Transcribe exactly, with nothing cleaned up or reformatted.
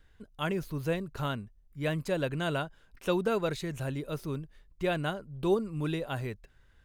आणि सुझैन खान यांच्या लग्नाला चौदा वर्षे झाली असून त्यांना दोन मुले आहेत.